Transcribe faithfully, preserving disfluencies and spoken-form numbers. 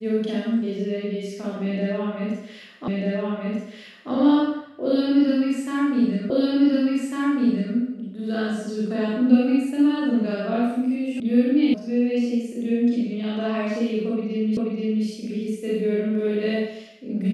diyorken gecelere geç kalmaya devam et, devam et. Ama o döneme dönmek ister miydim? O döneme dönmek ister miydim? Düzensiz uyku hayatıma dönmek istemezdim galiba. Çünkü şu diyorum ya motive ve şey hissediyorum ki dünyada her şeyi yapabilirmiş, yapabilirmiş gibi hissediyorum. Böyle